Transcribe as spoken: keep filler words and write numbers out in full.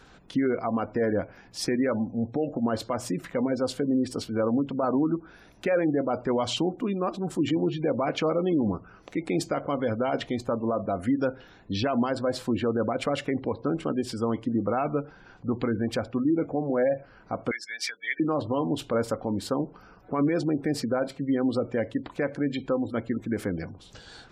que a matéria seria um pouco mais pacífica, mas as feministas fizeram muito barulho, querem debater o assunto e nós não fugimos de debate hora nenhuma. Porque quem está com a verdade, quem está do lado da vida, jamais vai se fugir ao debate. Eu acho que é importante uma decisão equilibrada do presidente Arthur Lira, como é a presidência dele, e nós vamos para essa comissão com a mesma intensidade que viemos até aqui, porque acreditamos naquilo que defendemos.